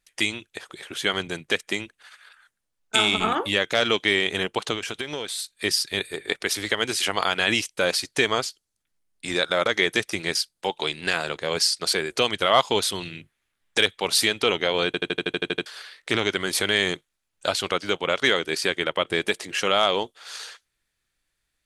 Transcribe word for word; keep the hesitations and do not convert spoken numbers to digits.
testing, ex- exclusivamente en testing. Y, Ajá. y acá lo que en el puesto que yo tengo es, es eh, eh, específicamente se llama analista de sistemas. Y de- la verdad que de testing es poco y nada. Lo que hago es, no sé, de todo mi trabajo es un tres por ciento lo que hago de, que es lo que te mencioné hace un ratito por arriba, que te decía que la parte de testing yo la hago.